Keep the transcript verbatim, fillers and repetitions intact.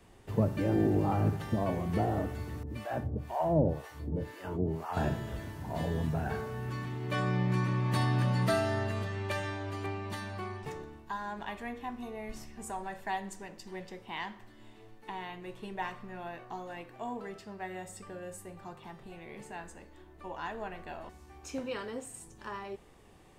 what young life's all about. That's all that young life's all about. Um, I joined Campaigners because all my friends went to winter camp and they came back and they were all like, oh, Rachel invited us to go to this thing called Campaigners. And I was like, oh, I want to go. To be honest, I